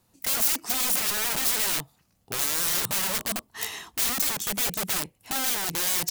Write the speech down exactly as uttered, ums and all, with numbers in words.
까지 구해서 하시네요. 와, 완전 기대 기대. 형님 내가